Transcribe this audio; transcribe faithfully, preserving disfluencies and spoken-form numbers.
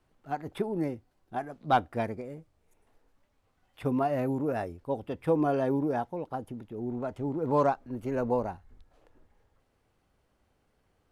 ada cune, ada bagar ke, cuma ya uru ai, kok tu cuma lah uru aku lah kan betul uru bat uru bora, nanti lah bora.